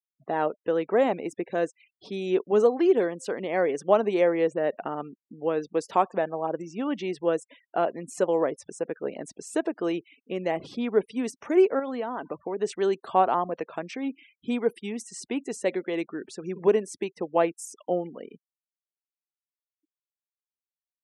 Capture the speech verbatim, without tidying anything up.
about Billy Graham is because he was a leader in certain areas. One of the areas that um, was was talked about in a lot of these eulogies was uh, in civil rights specifically, and specifically in that he refused pretty early on, before this really caught on with the country, he refused to speak to segregated groups, so he wouldn't speak to whites only.